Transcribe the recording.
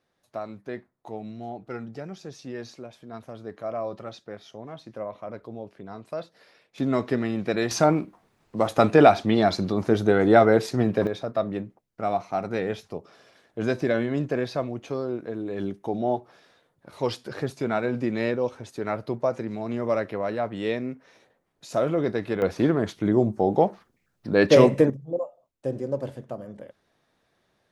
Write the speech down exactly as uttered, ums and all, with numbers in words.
bastante como, pero ya no sé si es las finanzas de cara a otras personas y trabajar como finanzas, sino que me interesan bastante las mías, entonces debería ver si me interesa también trabajar de esto. Es decir, a mí me interesa mucho el, el- el cómo host- gestionar el dinero, gestionar tu patrimonio para que vaya bien. ¿Sabes lo que te quiero decir? ¿Me explico un poco? De Te, hecho, te entiendo, te entiendo perfectamente.